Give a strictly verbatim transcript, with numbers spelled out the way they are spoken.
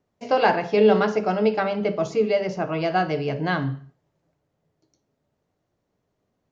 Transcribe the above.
Esto la región lo más económicamente posible desarrollada de Vietnam.